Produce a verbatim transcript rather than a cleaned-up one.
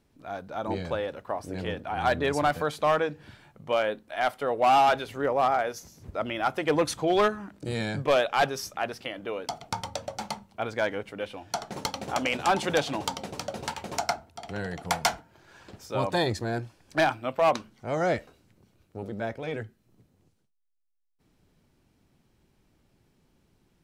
I, I don't yeah. play it across the yeah, kit. I, I did when I first started, but after a while, I just realized. I mean, I think it looks cooler. Yeah. But I just, I just can't do it. I just gotta go traditional. I mean, untraditional. Very cool. So, well, thanks, man. Yeah, no problem. All right. We'll be back later.